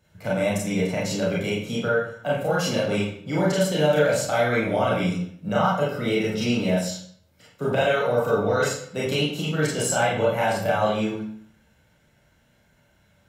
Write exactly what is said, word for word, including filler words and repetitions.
commands the attention of a gatekeeper. Unfortunately, you are just another aspiring wannabe, not a creative genius. For better or for worse, the gatekeepers decide what has value